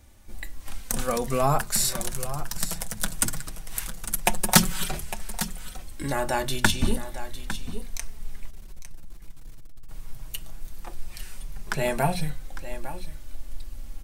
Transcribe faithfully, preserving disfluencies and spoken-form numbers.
Roblox. Roblox. Nada G G. Nada G G. Playing browser. Playing browser.